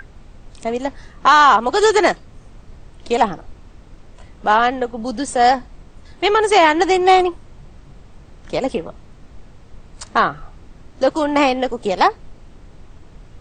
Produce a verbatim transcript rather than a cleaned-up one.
ඇවිල්ලා ආ මොකද උදන කියලා අහනවා. බාන්නකෝ බුදුස මේ මනුස්සයා යන්න දෙන්නේ නැහනේ කියලා කිව්වා. ආ ලොකු උන්න හැන්නකෝ කියලා